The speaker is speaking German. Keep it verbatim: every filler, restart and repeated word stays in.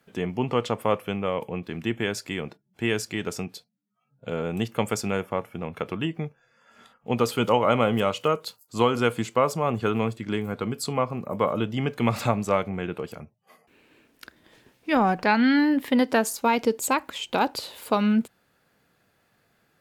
dem Bund Deutscher Pfadfinder und dem D P S G und P S G. Das sind äh, nicht konfessionelle Pfadfinder und Katholiken. Und das findet auch einmal im Jahr statt. Soll sehr viel Spaß machen. Ich hatte noch nicht die Gelegenheit, da mitzumachen. Aber alle, die mitgemacht haben, sagen, meldet euch an. Ja, dann findet das zweite Zack statt vom